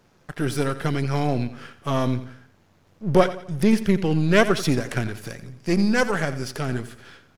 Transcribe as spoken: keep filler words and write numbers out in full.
doctors that are coming home. Um, but these people never see that kind of thing. They never have this kind of